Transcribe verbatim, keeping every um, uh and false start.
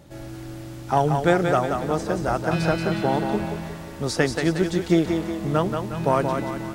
há um perdão que você dá até um certo ponto, no sentido de que não pode